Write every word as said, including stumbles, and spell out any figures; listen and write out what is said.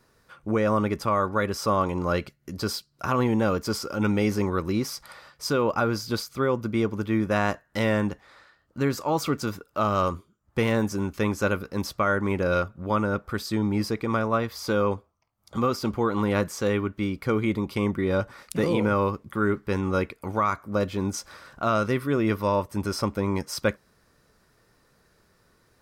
wail on a guitar, write a song, and like it just I don't even know. It's just an amazing release. So I was just thrilled to be able to do that. And there's all sorts of uh, bands and things that have inspired me to want to pursue music in my life. So most importantly, I'd say would be Coheed and Cambria, the oh. emo group and like rock legends. Uh, they've really evolved into something spectacular.